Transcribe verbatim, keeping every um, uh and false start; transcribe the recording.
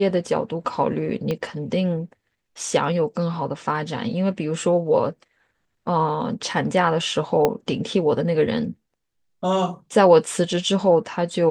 业的角度考虑，你肯定想有更好的发展，因为比如说我，呃，产假的时候顶替我的那个人，啊，在我辞职之后，他就